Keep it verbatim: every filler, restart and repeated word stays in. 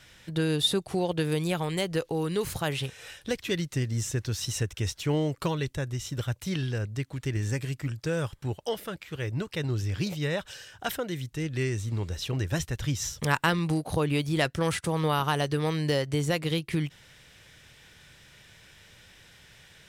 de secours, de venir en aide aux naufragés. L'actualité, Lise, c'est aussi cette question. Quand l'État décidera-t-il d'écouter les agriculteurs pour enfin curer nos canaux et rivières afin d'éviter les inondations dévastatrices? À Hamboucre, au lieu dit la planche tournoire, à la demande des agriculteurs.